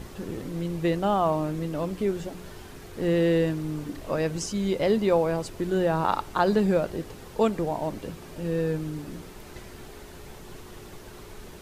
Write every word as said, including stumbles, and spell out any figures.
mine venner og mine omgivelser. Øh, og jeg vil sige, at alle de år, jeg har spillet, jeg har aldrig hørt et ondt ord om det. Øh,